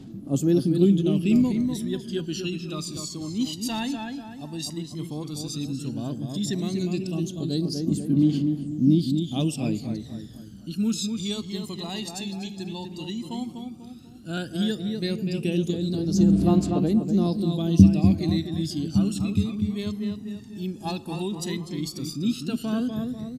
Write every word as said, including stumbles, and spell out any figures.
Aus welchen Gründen auch immer. Es wird hier beschrieben, dass es so nicht sei, aber es liegt mir vor, dass es eben so war. Und diese mangelnde Transparenz ist für mich nicht ausreichend. Ich muss hier den Vergleich ziehen mit dem Lotteriefonds. Äh, hier werden die Gelder in einer sehr transparenten Art und Weise dargelegt, wie sie ausgegeben werden. Im Alkoholzentrum ist das nicht der Fall.